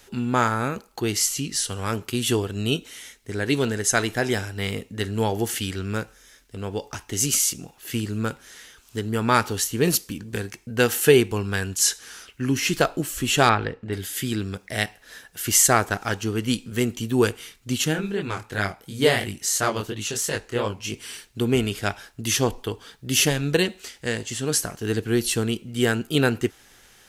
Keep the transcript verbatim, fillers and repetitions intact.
ma questi sono anche i giorni dell'arrivo nelle sale italiane del nuovo film, del nuovo attesissimo film del mio amato Steven Spielberg, The Fabelmans. L'uscita ufficiale del film è fissata a giovedì ventidue dicembre, ma tra ieri, sabato diciassette, e oggi, domenica diciotto dicembre, eh, ci sono state delle proiezioni di an- in anteprima.